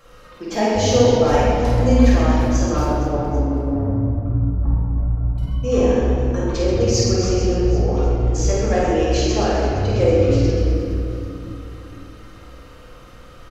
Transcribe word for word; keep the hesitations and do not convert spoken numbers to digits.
We take a short break and then try some other forms. Here, I'm gently squeezing the core and separating each toe to get it used to.